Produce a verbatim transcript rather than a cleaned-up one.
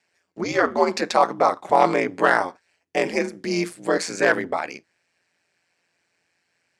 We are going to talk about Kwame Brown and his beef versus everybody.